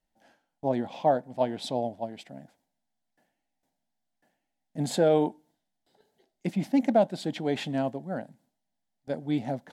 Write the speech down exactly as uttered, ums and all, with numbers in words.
with all your heart, with all your soul, with all your strength. And so if you think about the situation now that we're in, that we have